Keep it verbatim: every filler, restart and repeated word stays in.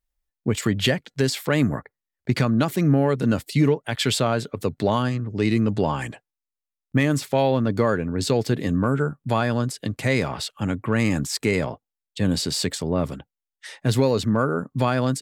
which reject this framework, become nothing more than the futile exercise of the blind leading the blind. Man's fall in the garden resulted in murder, violence, and chaos on a grand scale, Genesis six eleven, as well as murder, violence,